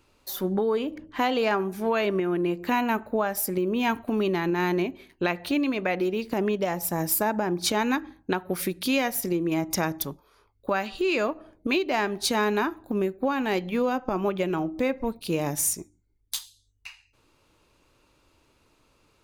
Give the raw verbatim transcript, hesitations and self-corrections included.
Asubuhi hali ya mvua imeonekana kuwa asilimia kumi na nane, lakini imebadilika mida ya saa saba mchana na kufikia asilimia tatu. Kwa hiyo mida ya mchana kumekuwa na jua pamoja na upepo kiasi.